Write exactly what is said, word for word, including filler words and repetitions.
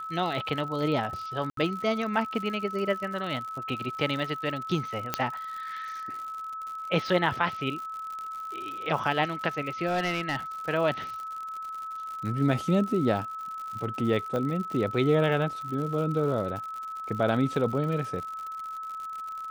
No, es que no podría. Son veinte años más que tiene que seguir haciéndolo bien. Porque Cristiano y Messi estuvieron quince. O sea, eso suena fácil. Y ojalá nunca se lesionen ni nada. Pero bueno. Imagínate ya. Porque ya actualmente ya puede llegar a ganar su primer Balón de Oro ahora. Que para mí se lo puede merecer.